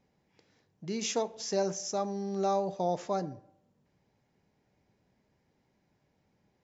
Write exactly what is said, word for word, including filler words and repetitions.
this shop sells Sam Lau Hor Fun